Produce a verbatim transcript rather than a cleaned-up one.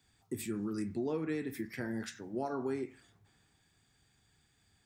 if you're really bloated, if you're carrying extra water weight,